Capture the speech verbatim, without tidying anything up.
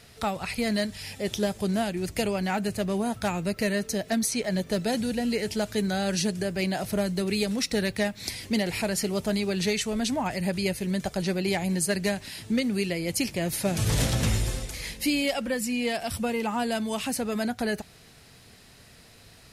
أحيانا إطلاق النار. يذكر أن عدة مواقع ذكرت أمس أن تبادلا لإطلاق النار جد بين أفراد دورية مشتركة من الحرس الوطني والجيش ومجموعة إرهابية في المنطقة الجبلية عين الزرقاء من ولاية الكاف. في أبرز أخبار العالم، وحسب ما نقلت